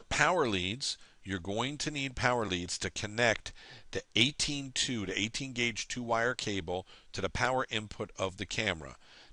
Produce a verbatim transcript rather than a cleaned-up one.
power leads, you're going to need power leads to connect the eighteen two to eighteen gauge two wire cable to the power input of the camera.